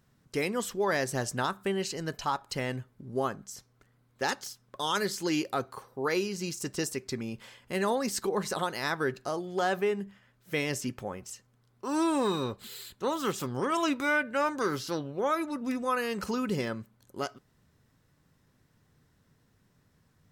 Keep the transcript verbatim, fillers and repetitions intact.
Daniel Suarez has not finished in the top ten once. That's honestly a crazy statistic to me, and only scores on average eleven fantasy points. Ooh, those are some really bad numbers, so why would we want to include him? Let-